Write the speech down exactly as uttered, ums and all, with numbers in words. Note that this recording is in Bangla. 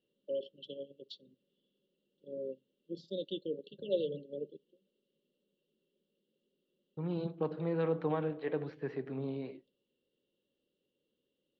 পড়াশোনা সেভাবে হচ্ছে না। তো বুঝছি না কি করবো, কি করা যায় বন্ধু বলো তো একটু। তুমি প্রথমে ধরো, তোমার যেটা বুঝতেছি তুমি